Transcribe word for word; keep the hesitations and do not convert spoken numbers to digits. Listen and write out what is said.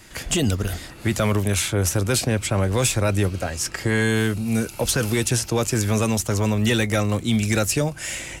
Dzień dobry. Witam również serdecznie. Przemek Woś, Radio Gdańsk. Obserwujecie sytuację związaną z tak zwaną nielegalną imigracją.